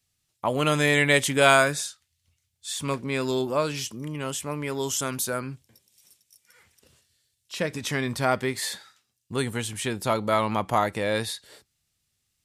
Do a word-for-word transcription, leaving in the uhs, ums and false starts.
I went on the internet, you guys. Smoked me a little, I was just, you know, smoked me a little something, something. Checked the trending topics. Looking for some shit to talk about on my podcast.